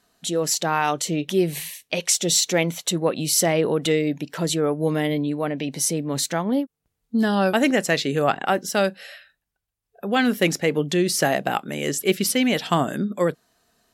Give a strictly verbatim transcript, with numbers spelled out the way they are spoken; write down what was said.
your style to give extra strength to what you say or do because you're a woman and you want to be perceived more strongly? No, I think that's actually who I – I so one of the things people do say about me is if you see me at home or